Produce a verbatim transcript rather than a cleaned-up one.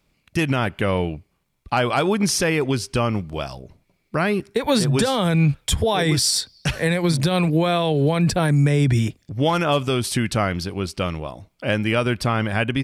did not go. I, I wouldn't say it was done well, right? It was, it was done twice, it was, and it was done well one time, maybe. One of those two times it was done well, and the other time it had to be